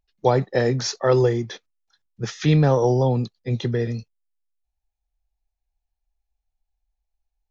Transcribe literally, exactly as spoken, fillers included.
White eggs are laid, the female alone incubating.